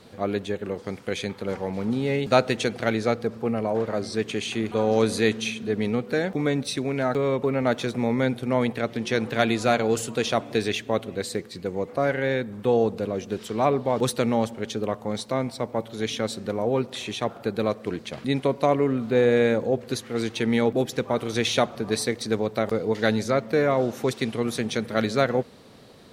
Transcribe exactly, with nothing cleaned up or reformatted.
alegerilor pentru președintele României, date centralizate până la ora zece și douăzeci de minute, cu mențiunea că până în acest moment nu au intrat în centralizare o sută șaptezeci și patru de secții de votare, două de la județul Alba, o sută nouăsprezece de la Constanța, patruzeci și șase de la Olt și șapte de la Tulcea. Din totalul de optsprezece mii opt sute patruzeci și șapte de secții de votare organizate, au fost introduse în centralizare